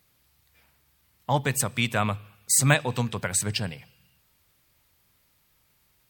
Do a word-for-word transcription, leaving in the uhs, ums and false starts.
A opäť sa pýtam, sme o tomto presvedčení?